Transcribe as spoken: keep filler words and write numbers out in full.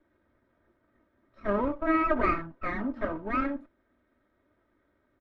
土瓜灣港島灣